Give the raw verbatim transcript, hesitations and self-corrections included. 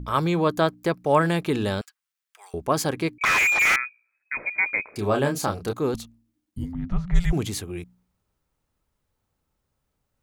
आमी वतात त्या पोरण्या किल्ल्यांत पळोवपासारकें कांयच ना फेस्टिवलान सांगतकच उमेदच गेली म्हजी सगळी.